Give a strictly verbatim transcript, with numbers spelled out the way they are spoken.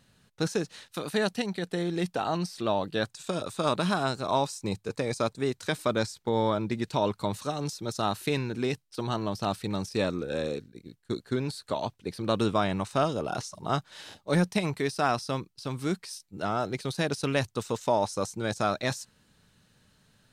Precis, för, för jag tänker att det är lite anslaget för, för det här avsnittet. Det är så att vi träffades på en digital konferens med så här Finlit som handlar om så här finansiell eh, kunskap, liksom, där du var en av föreläsarna. Och jag tänker ju så här som, som vuxna, liksom, så är det så lätt att förfasas, nu är så här S